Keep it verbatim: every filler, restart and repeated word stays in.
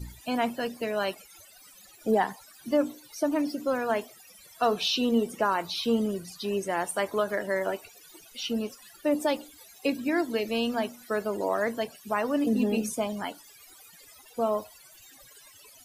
And I feel like they're like, yeah, they're, sometimes people are like, oh, she needs God, she needs Jesus, like, look at her, like, she needs, but it's like, if you're living, like, for the Lord, like, why wouldn't mm-hmm. you be saying, like, well,